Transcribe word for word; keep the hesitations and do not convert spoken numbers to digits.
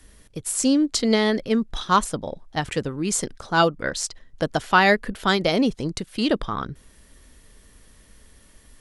It seemed to Nan impossible, after the recent cloudburst, that the fire could find anything to feed upon.